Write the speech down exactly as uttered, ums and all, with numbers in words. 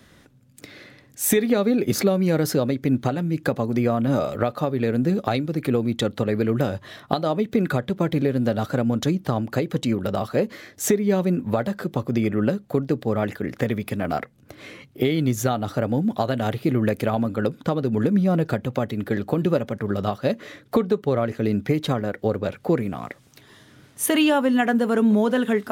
சிரியாவில் இஸ்லாமிய அரசு அமைப்பின் பலமிக்க பகுதியான ரக்காவிலிருந்து ஐம்பது கிலோமீட்டர் தொலைவில் உள்ள அந்த அமைப்பின் கட்டுப்பாட்டில் இருந்த நகரம் ஒன்றை தாம் கைப்பற்றியுள்ளதாக சிரியாவின் வடக்கு பகுதியில் உள்ள குர்து போராளிகள் தெரிவிக்கின்றனர். ஏ நிசா நகரமும் அதன் அருகில் உள்ள கிராமங்களும் தமது முழுமையான கட்டுப்பாட்டின் கீழ் கொண்டுவரப்பட்டுள்ளதாக குர்து போராளிகளின் பேச்சாளர் ஒருவர் கூறினார். சிரியாவில் நடந்து வரும் மோதல்கள்